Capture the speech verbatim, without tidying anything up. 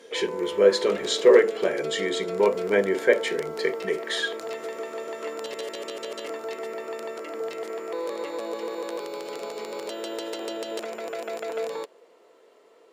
It was based on historic plans using modern manufacturing techniques.